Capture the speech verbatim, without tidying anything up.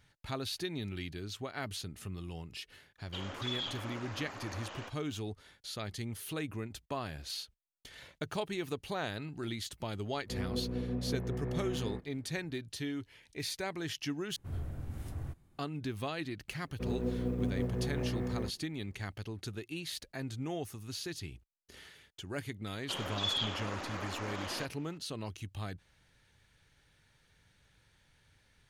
Palestinian leaders were absent from the launch, having preemptively rejected his proposal, citing flagrant bias. A copy of the plan, released by the White House, said the proposal intended to establish Jerusalem's undivided capital with a potential Palestinian capital to the east and north of the city. To recognize the vast majority of Israeli settlements on occupied